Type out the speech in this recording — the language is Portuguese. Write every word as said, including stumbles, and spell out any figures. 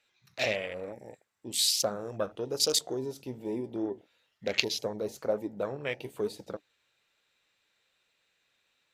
É, o samba, todas essas coisas que veio do, da questão da escravidão, né, que foi se